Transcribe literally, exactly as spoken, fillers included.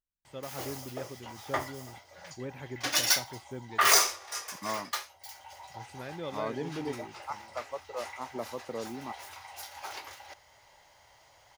بصراحه ديمبلي ياخد الشامبيون ويضحك الدكه بتاعته في سيمبلي دي. اه بس مع اني والله ديمبلي احلى فتره احلى فتره ليه مع